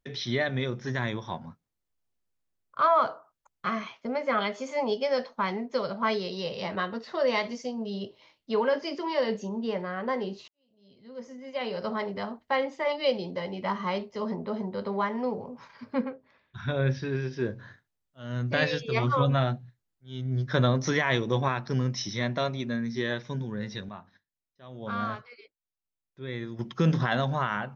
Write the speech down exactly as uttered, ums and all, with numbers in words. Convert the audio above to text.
体验没有自驾游好吗？哦，哎，怎么讲呢？其实你跟着团走的话也，也也蛮不错的呀。就是你游了最重要的景点呐、那你去，你如果是自驾游的话，你的翻山越岭的，你的还走很多很多的弯路。是是是，嗯，但是对，怎么说然后呢？你你可能自驾游的话，更能体现当地的那些风土人情吧。像我啊，们对，对，跟团的话，